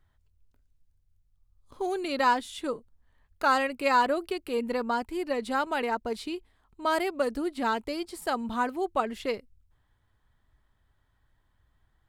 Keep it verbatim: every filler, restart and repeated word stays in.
હું નિરાશ છું કારણ કે આરોગ્ય કેન્દ્રમાંથી રજા મળ્યા પછી મારે બધું જાતે જ સંભાળવું પડશે.